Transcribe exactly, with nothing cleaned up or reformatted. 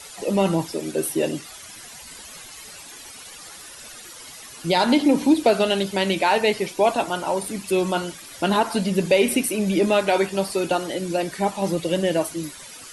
Immer noch so ein bisschen. Ja, nicht nur Fußball, sondern ich meine, egal welche Sportart man ausübt, so man, man hat so diese Basics irgendwie immer, glaube ich, noch so dann in seinem Körper so drinne, dass ein